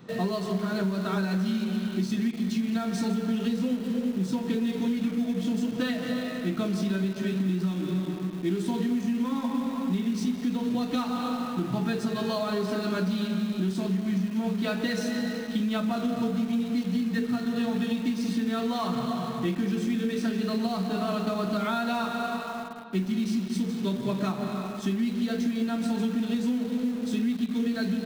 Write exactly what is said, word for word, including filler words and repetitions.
Allah subhanahu wa ta'ala dit, et c'est lui qui tue une âme sans aucune raison, ou sans qu'elle n'ait commis de corruption sur terre, et comme s'il avait tué tous les hommes. Et le sang du musulman n'est licite que dans trois cas. Le prophète sallallahu alayhi wa sallam a dit, le sang du musulman qui atteste qu'il n'y a pas d'autre divinité digne d'être adorée en vérité si ce n'est Allah, et que je suis le messager d'Allah tabaraka wa ta'ala, est illicite sauf dans trois cas. Celui qui a tué une âme sans aucune raison, celui qui commet l'adultère